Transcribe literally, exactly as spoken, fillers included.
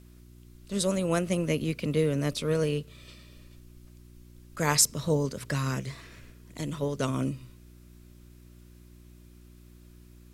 There's only one thing that you can do, and that's really grasp a hold of God and hold on.